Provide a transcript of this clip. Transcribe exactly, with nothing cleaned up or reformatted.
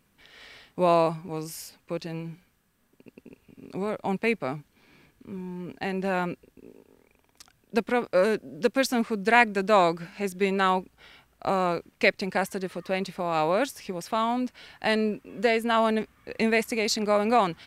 well, was put in on paper. Mm, and um, the, pro uh, the person who dragged the dog has been now uh, kept in custody for twenty-four hours. He was found, and there is now an investigation going on.